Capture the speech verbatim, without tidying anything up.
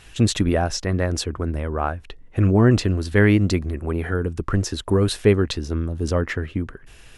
questions to be asked and answered when they arrived, and Warrenton was very indignant when he heard of the prince's gross favoritism of his archer Hubert.